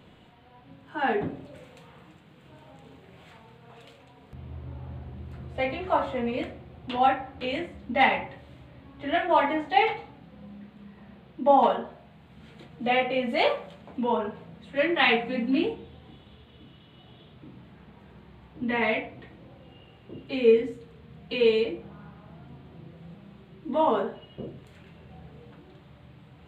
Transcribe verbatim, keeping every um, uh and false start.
heard. Second question is, what is that? Children, what is that? Ball. That is a ball. Student, write with me. That is a ball.